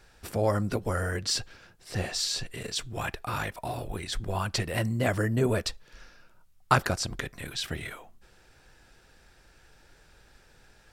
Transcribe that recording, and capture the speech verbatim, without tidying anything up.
formed the words, "This is what I've always wanted and never knew it." I've got some good news for you.